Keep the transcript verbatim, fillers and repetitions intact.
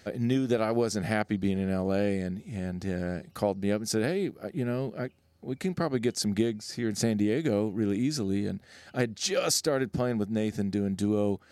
knew that I wasn't happy being in L A and and uh, called me up and said, "Hey, you know, I, we can probably get some gigs here in San Diego really easily." And I had just started playing with Nathan, doing duo